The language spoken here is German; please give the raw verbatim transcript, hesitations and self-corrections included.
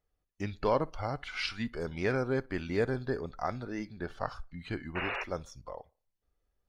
In Dorpat schrieb er mehrere belehrende und anregende Fachbücher über den Pflanzenbau.